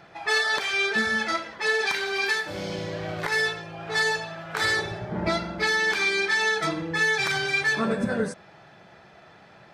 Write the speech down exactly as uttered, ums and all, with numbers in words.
I'm a tenor.